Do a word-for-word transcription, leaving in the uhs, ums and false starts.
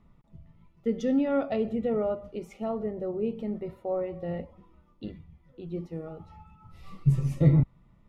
The Junior Iditarod is held in the weekend before the Iditarod.